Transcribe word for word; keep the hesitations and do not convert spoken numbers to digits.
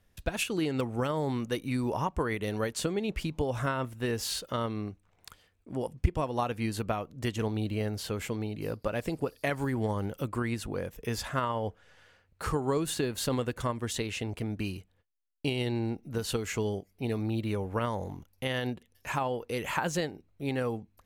especially in the realm that you operate in, right? So many people have this, um, well, people have a lot of views about digital media and social media, but I think what everyone agrees with is how corrosive some of the conversation can be in the social, you know, media realm, and how it hasn't, you know,